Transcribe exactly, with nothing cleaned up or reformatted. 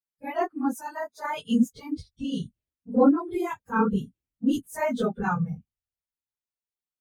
ᱠᱟᱲᱟᱠ ᱢᱟᱥᱟᱞᱟ ᱪᱟᱭ instant T ᱜᱚᱱᱚᱝ ᱨᱮᱭᱟᱜ ᱠᱟᱹᱣᱰᱤ ᱢᱤᱫᱥᱟᱭ ᱡᱚᱯᱲᱟᱣ ᱢᱮ।